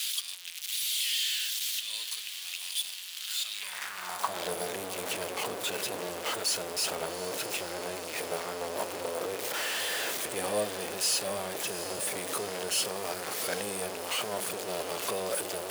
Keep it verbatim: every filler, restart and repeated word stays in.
لوليك الحجة الحسن صلواتك عليه وعلى الأبرار في هذه الساعة وفي كل ساعة وليا وحافظا وقائدا